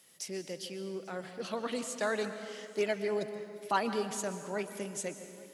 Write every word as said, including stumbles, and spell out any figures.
to that you are already starting the interview with finding some great things that